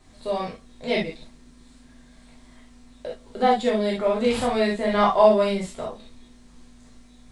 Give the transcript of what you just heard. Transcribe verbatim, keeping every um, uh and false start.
To nie je bitno. Daću vam link ovdje i samo idete na ovo install.